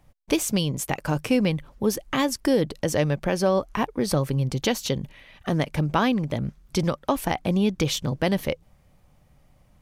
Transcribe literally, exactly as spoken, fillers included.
This means that curcumin was as good as omeprazole at resolving indigestion, and that combining them did not offer any additional benefit.